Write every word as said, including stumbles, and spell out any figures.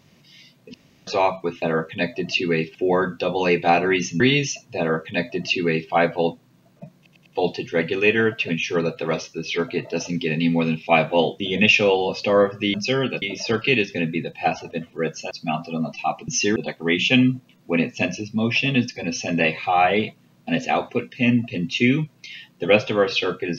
It starts off with that are connected to a four double A batteries and threes that are connected to a five volt voltage regulator to ensure that the rest of the circuit doesn't get any more than five volt. The initial star of the sensor, the circuit, is going to be the passive infrared sensor mounted on the top of the serial decoration. When it senses motion, it's going to send a high on its output pin, pin two. The rest of our circuit is